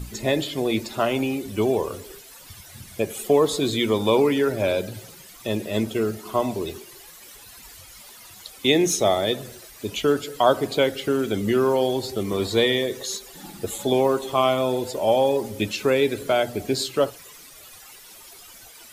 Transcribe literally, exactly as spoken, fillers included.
intentionally tiny door that forces you to lower your head and enter humbly. Inside, the church architecture, the murals, the mosaics, the floor tiles all betray the fact that this structure